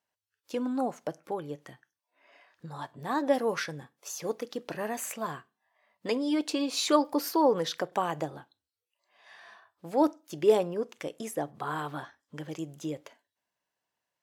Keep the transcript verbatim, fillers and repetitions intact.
Темно в подполье-то. Но одна горошина все-таки проросла. На нее через щелку солнышко падало. «Вот тебе, Анютка, и забава», — говорит дед.